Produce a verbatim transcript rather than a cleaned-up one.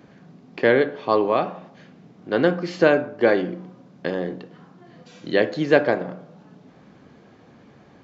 Carrot Halwa Nanakusa Gayu and Yakizakana